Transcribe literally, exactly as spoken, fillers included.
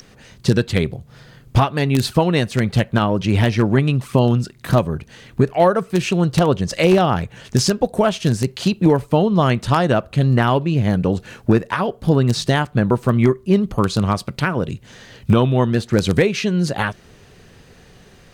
to the table. Popmenu's phone answering technology has your ringing phones covered. With artificial intelligence, A I, the simple questions that keep your phone line tied up can now be handled without pulling a staff member from your in-person hospitality. No more missed reservations,